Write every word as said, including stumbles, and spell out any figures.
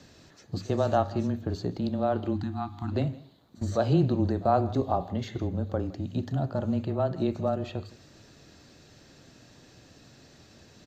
उसके बाद आखिर में फिर से तीन बार दुरूद पाक पढ़ दें, वही दुरूद पाक जो आपने शुरू में पढ़ी थी। इतना करने के बाद एक बार शख्स